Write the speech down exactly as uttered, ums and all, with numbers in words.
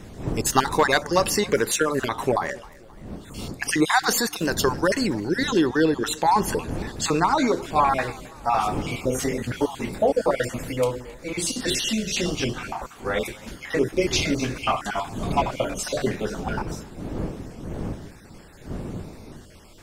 It's not quite epilepsy, but it's certainly not quiet. So you have a system that's already really, really responsive. So now you apply, uh, let's say, a polarizing field, and you see this huge change in power, right? You get a big change in power. Now, I'll talk about it in a second, it doesn't last.